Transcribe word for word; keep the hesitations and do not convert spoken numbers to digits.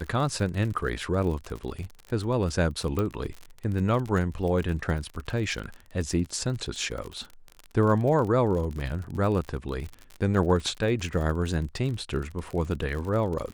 The constant increase relatively, as well as absolutely, in the number employed in transportation, as each census shows. There are more railroad men, relatively, than there were stage drivers and teamsters before the day of railroad.